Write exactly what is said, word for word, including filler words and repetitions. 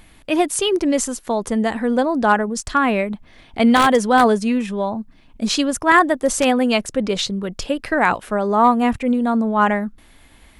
It had seemed to Missus Fulton that her little daughter was tired, and not as well as usual, and she was glad that the sailing expedition would take her out for a long afternoon on the water.